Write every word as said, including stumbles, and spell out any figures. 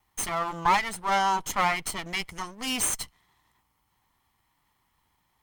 So might as well try to make the least